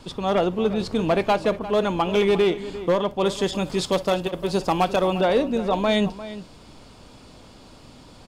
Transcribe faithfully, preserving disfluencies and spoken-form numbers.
తీసుకున్నారు. అదుపులో తీసుకుని మరి కాసేపట్లోనే మంగళగిరి రూరల్ పోలీస్ స్టేషన్ తీసుకొస్తారని చెప్పేసి సమాచారం ఉంది. దీనికి సంబంధించి